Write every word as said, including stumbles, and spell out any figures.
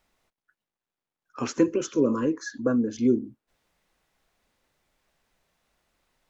Els temples ptolemaics van més lluny.